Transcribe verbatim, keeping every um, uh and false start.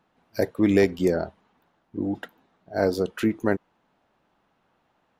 Aquilegia root as a treatment.